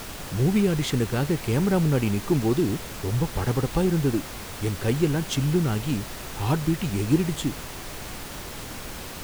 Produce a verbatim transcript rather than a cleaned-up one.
Movie ஆடிஷனுக்காக camera முன்னாடி நிக்கும்போது ரொம்ப படபடப்பா இருந்தது. என் கையெல்லாம் சில்லுன்னு ஆகி ஹார்ட் பீட் எகிறிடுச்சு.